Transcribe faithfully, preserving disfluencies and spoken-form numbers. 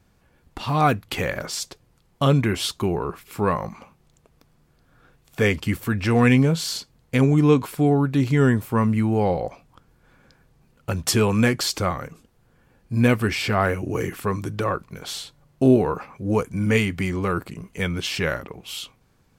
podcast underscore from. Thank you for joining us, and we look forward to hearing from you all. Until next time, never shy away from the darkness or what may be lurking in the shadows.